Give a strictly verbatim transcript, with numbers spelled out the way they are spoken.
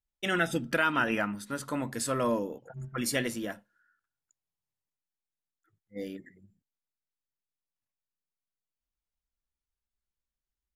Tiene una subtrama, digamos, no es como que solo policiales y ya. Ok, ok.